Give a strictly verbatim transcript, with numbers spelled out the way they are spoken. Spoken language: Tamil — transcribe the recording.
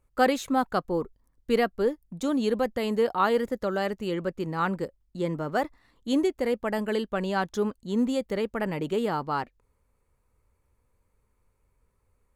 கரிஷ்மா கபூர் (பிறப்பு ஜூன் இருபத்தைந்து, ஆயிரத்து தொள்ளாயிரத்து எழுபத்தி நான்கு) என்பவர் இந்தித் திரைப்படங்களில் பணியாற்றும் இந்திய திரைப்பட நடிகை ஆவார்.